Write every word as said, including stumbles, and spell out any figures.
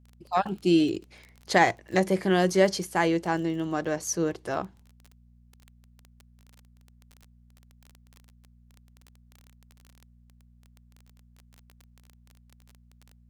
I conti, cioè, la tecnologia ci sta aiutando in un modo assurdo.